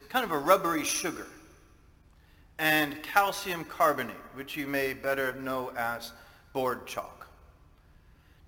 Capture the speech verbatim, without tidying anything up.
kind of a rubbery sugar, and calcium carbonate, which you may better know as board chalk.